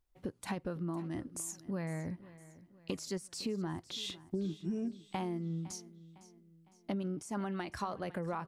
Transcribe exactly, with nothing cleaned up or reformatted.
type of moments where it's just too much. Mm-hmm. And I mean, someone might call it like a rock